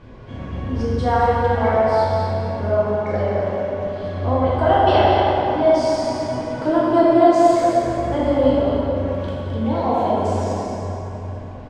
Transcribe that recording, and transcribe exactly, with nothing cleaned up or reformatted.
The giant has brown player. Oh my, Colombia! Yes! Colombia, yes! Let the way go. No offense.